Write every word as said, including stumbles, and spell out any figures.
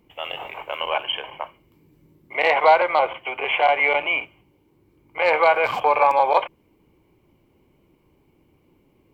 دانستیستان و بلوچستان. محور مسدود شریانی، محور خرم‌آباد